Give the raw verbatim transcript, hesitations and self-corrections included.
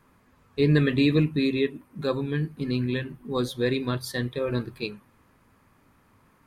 In the medieval period, government in England was very much centred on the king.